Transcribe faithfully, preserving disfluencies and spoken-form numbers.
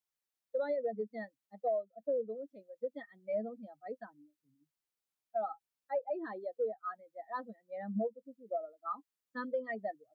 ကျမရဲ့ resistance အတော်အတိုဆုံးအချိန် resistance အနည်းဆုံးအချိန်က vibes စာနေတယ်ဆိုရင်အဲ့တော့အဲ့အဲ့ဟာကြီးကကိုယ့်ရဲ့အားနဲ့ချက်အဲ့ဒါဆိုရင်အများအား mode တစ်ခုခုသွားတော့၎င်း something like that လို့